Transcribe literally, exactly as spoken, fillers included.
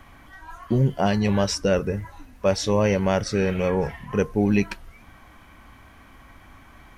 Un año más tarde, pasó a llamarse de nuevo Republic.